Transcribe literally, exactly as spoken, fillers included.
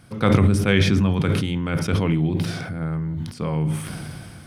Trochę staje się znowu taki M F C Hollywood, co w